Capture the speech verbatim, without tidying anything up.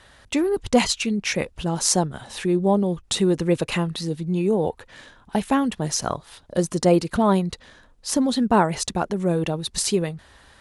During a pedestrian trip last summer through one or two of the river counties of New York, I found myself, as the day declined, somewhat embarrassed about the road I was pursuing.